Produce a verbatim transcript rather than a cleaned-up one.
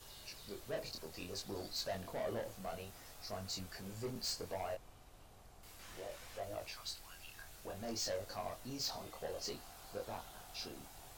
reputable dealers will spend quite a lot of money trying to convince the buyer that they are trustworthy when they say a car is high quality, that that actually